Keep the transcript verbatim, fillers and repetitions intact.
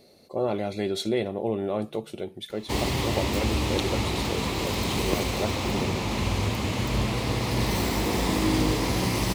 Kanalihasleidu seleen on oluline antioksüdant, mis kaitseb lahti vabalt ravimite kaitsest ja